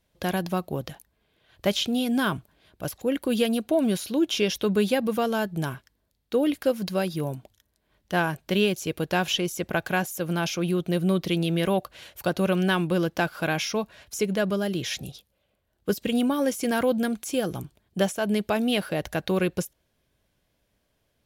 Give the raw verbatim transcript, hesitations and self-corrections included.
полтора-два года. Точнее, нам, поскольку я не помню случая, чтобы я бывала одна, только вдвоем. Та третья, пытавшаяся прокрасться в наш уютный внутренний мирок, в котором нам было так хорошо, всегда была лишней. Воспринималась инородным телом, досадной помехой, от которой постоянно